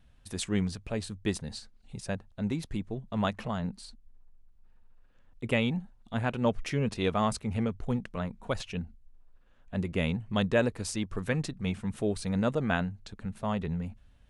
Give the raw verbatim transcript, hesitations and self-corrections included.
This room is a place of business, he said, and these people are my clients. Again, I had an opportunity of asking him a point-blank question, and again my delicacy prevented me from forcing another man to confide in me.